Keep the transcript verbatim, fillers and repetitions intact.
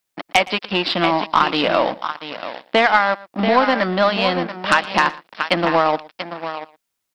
educational, educational audio. audio. There are there more are than a million, than a million podcasts, podcasts in the world. In the world.